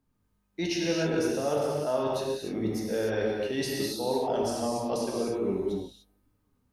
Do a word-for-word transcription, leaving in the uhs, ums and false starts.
Each level starts out with a case to solve and some possible clues.